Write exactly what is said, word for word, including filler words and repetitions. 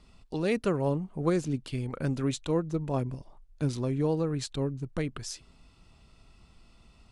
Later on, Wesley came and restored the Bible, as Loyola restored the papacy.